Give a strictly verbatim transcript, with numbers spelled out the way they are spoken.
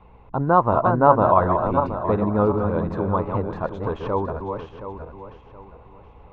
Another, another, I repeated, bending over her until my head touched her shoulder.